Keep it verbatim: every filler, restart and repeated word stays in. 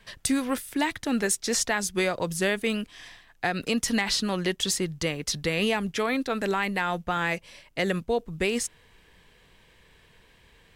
To reflect on this, just as we are observing Um, International Literacy Day today, I'm joined on the line now by Limpopo-based